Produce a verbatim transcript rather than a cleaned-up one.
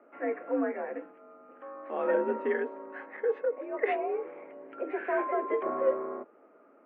Like, oh my god. Oh, there's the tears. There's the tears. Are you okay? It just sounds so distant.